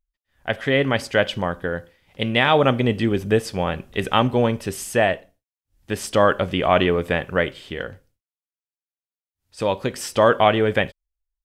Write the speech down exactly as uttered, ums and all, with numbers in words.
I've created my stretch marker. And now what I'm going to do with this one is I'm going to set the start of the audio event right here. So I'll click Start Audio Event.